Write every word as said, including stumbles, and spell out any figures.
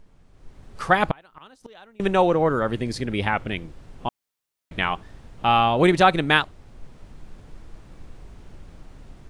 Crap, I don't, honestly, I don't even know what order everything's going to be happening on now. Uh, we're going to be talking to Matt